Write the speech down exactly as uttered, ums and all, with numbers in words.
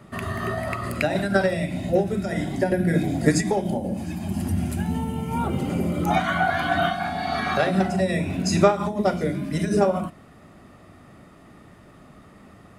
だいななレーン大向井至君久慈高校、だいはちレーン千葉光太君水沢